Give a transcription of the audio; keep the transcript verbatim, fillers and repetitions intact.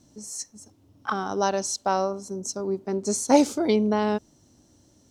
Uh, a lot of spells, and so we've been deciphering them.